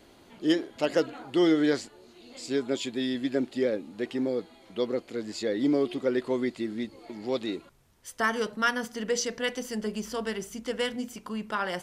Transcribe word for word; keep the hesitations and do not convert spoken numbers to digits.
І така дивлюся, значить, і видам тия, дека имало добра традиција, имало тука лековити води. Стариот манастир беше претесен да ги собере сите верници кои палеа